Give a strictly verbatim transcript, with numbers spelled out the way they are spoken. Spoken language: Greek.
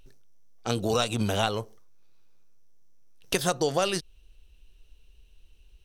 αγκουράκι μεγάλο και θα το βάλεις